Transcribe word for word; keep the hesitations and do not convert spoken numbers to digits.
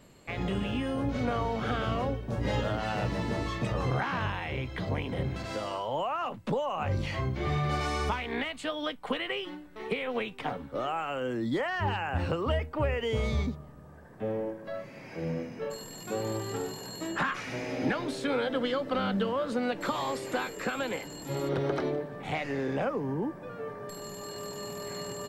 And do you know how? Uh, dry cleaning. Oh, oh boy. Financial liquidity? Here we come. Uh, yeah, liquidity. Ha! No sooner do we open our doors than the calls start coming in. Hello?